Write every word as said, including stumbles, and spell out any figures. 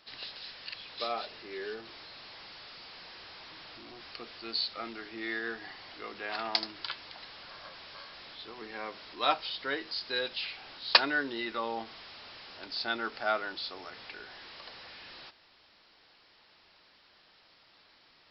spot here. We'll put this under here, go down. So we have left straight stitch, center needle, and center pattern selector.